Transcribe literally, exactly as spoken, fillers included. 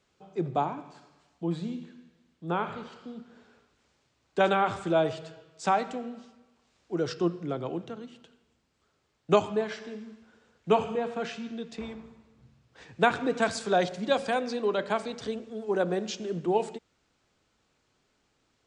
im Bad, Musik, Nachrichten, danach vielleicht Zeitung oder stundenlanger Unterricht. Noch mehr Stimmen, noch mehr verschiedene Themen. Nachmittags vielleicht wieder Fernsehen oder Kaffee trinken oder Menschen im Dorf.